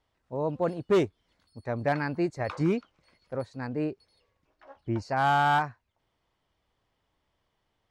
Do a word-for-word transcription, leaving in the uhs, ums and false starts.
Oh, empon I B. Mudah-mudahan nanti jadi, terus nanti bisa